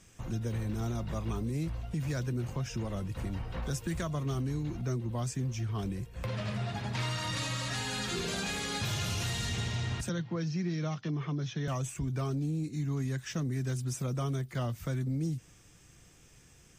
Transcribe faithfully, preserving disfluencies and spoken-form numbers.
لدرهنانا برنامه هفيادة من خوش ورادكين دسبيكا برنامه ودنگو باسين جيهاني. سرک وزیر عراق محمد شیع السودانی ایرو یکشنبه دست بسردانه که فرمی